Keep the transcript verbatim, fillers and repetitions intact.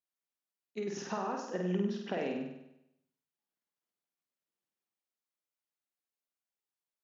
Is fast and loose playing.